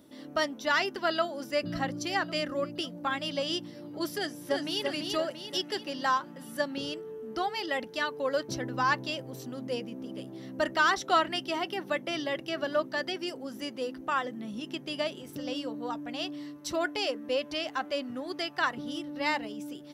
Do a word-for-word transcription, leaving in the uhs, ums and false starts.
पंचायत वालों उसके खर्चे अते रोटी पानी लई उस जमीन विचों एक किला जमीन दोवें लड़कियां कोलों छड़वा के उसनू दे दी गई। प्रकाश कौर ने कहा कि वड्डे लड़के वालों कदे भी उसकी देखभाल नहीं की गई, इसलिए वह अपने छोटे बेटे अते नूह दे घर ही रह रही सी।